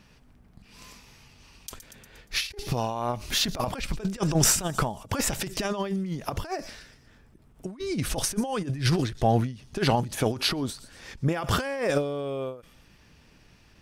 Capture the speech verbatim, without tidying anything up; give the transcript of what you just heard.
Je sais pas, je sais pas. Après, je peux pas te dire dans cinq ans. Après, ça fait qu'un an et demi. Après, oui, forcément, il y a des jours où j'ai pas envie. Tu sais, j'ai envie de faire autre chose. Mais après, euh,